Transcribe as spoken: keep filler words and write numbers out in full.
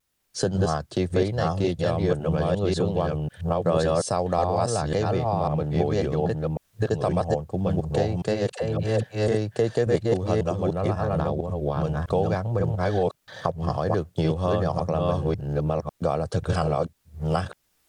sinh hoạt chi phí này kia cho mình mọi người xung quanh. Rồi sau đó là cái việc mà mình bồi dưỡng cái cái tâm hồn của mình, cái cái cái cái cái cái việc tu hành đó mình nó là hành động, mình cố gắng mình phải học hỏi được nhiều hơn, hoặc là mình mà gọi là thực hành lại